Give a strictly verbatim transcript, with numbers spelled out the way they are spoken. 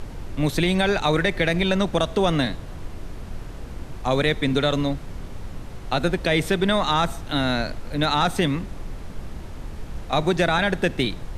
മുസ്ലിങ്ങൾ അവരുടെ കിടങ്ങിൽ നിന്ന് പുറത്തു വന്ന് അവരെ പിന്തുടർന്നു. അതത് കൈസബിനോ ആസ് ആസിം അബു ജറാനടുത്തെത്തി.